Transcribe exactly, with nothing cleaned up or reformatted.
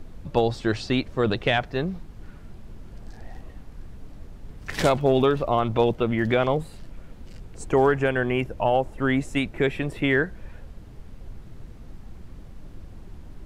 bolster seat for the captain. Cup holders on both of your gunnels. Storage underneath all three seat cushions here.